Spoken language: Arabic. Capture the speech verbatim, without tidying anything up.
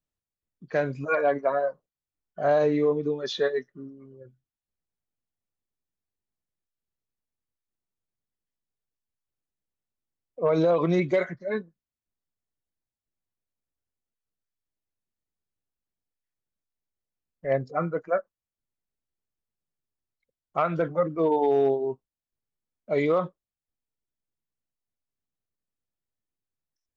كانت لا يا جدعان. ايوه ميدو مشاكل. ولا اغنيه جرح تاني. يعني انت عندك، لا، عندك برضو. ايوه.